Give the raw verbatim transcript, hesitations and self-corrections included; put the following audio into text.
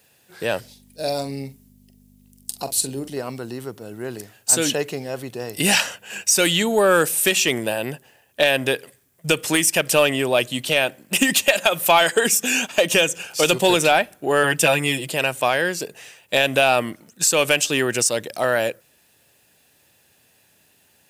Yeah. Um, absolutely unbelievable, really. So, I'm shaking every day. Yeah. So you were fishing then, and the police kept telling you, like, you can't you can't have fires, I guess. Or Stupid. The police were telling you you can't have fires. And um, so eventually you were just like, all right.